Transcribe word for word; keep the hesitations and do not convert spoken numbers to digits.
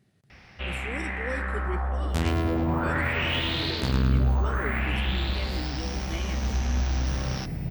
Before the boy could reply, Butterfly appeared and fluttered his wings in the old man.